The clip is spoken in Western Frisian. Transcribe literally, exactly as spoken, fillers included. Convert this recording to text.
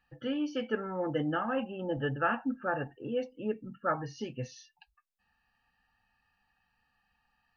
Tiisdeitemoarn-de-nei giene de doarren foar it earst iepen foar besikers.